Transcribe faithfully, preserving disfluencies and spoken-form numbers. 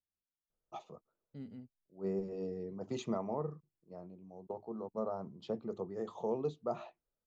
تحفة. م- ومفيش معمار، يعني الموضوع كله عبارة عن شكل طبيعي خالص بحت.